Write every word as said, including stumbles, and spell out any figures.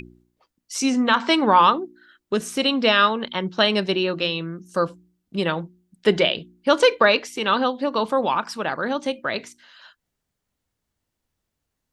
sees nothing wrong with sitting down and playing a video game for, you know, the day. He'll take breaks, you know, he'll, he'll go for walks, whatever. He'll take breaks.